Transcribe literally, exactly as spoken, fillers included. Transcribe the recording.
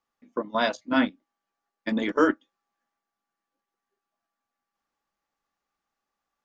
from last night, and they hurt.